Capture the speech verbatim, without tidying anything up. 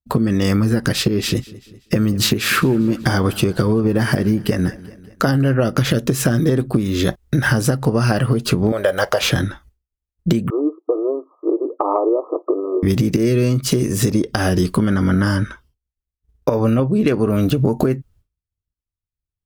ikumi n'emwe z'akasheeshe emigisha eshumi aha bucweka bubiri ahari igana kandi orwakashatu esande erikwija nihaza kuba hariho ekibunda n'akashana. Degrees ziri ahari ashatu n'ibiri rero enkye ziri ahari ikumi na munaana. Obu n'obwire burungi bw'okweta